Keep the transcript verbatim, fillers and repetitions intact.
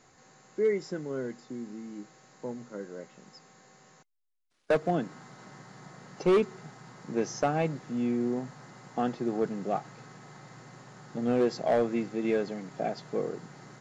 very similar to the foam car directions. Step one. Tape the side view onto the wooden block. You'll notice all of these videos are in fast forward.